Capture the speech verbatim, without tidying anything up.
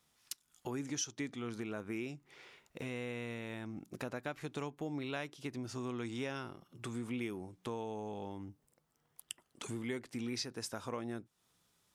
Ο ίδιος ο τίτλος δηλαδή ε, κατά κάποιο τρόπο μιλάει και για τη μεθοδολογία του βιβλίου. Το, το βιβλίο εκτιλήσεται στα χρόνια